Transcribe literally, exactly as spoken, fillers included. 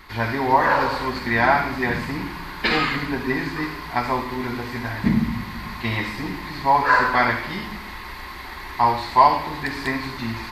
Já deu ordem aos seus criados e assim convida desde as alturas da cidade. Quem é simples, volte-se para aqui, aos faltos descensos diz: